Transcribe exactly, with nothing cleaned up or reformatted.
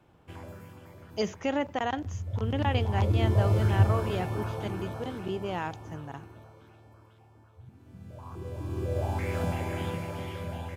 Ezkerretarantz tunelaren gainean dauden harrobiak uzten dituen bidea hartzen da.